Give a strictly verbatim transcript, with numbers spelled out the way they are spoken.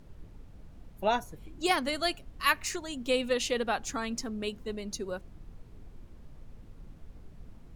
philosophy. Yeah, they like actually gave a shit about trying to make them into a